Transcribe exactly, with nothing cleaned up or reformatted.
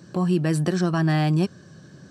Pohybe zdržované ne...